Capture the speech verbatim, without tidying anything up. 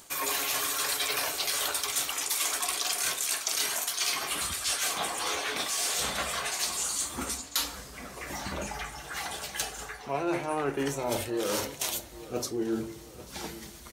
Why the hell are these not here? That's weird.